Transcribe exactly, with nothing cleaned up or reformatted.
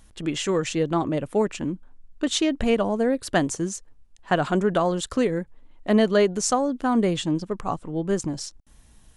To be sure, she had not made a fortune, but she had paid all their expenses, had a hundred dollars clear, and had laid the solid foundations of a profitable business.